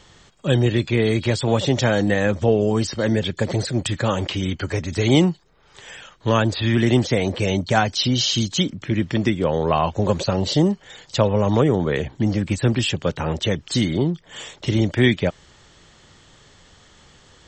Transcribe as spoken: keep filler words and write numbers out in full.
아메리카의 계속 워싱턴의 보이스 아메리카 정승투가 기쁘게되인 완주리림생겐 야치시지 필리핀의 용라 공감상신 저월라모 용외 민들기 섬주슈퍼 당접지 드림표의